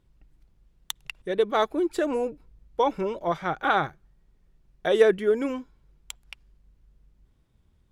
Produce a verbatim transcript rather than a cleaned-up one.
Yɛde baako nkyɛmu bɔ ho ɔha a ɛyɛ aduonum.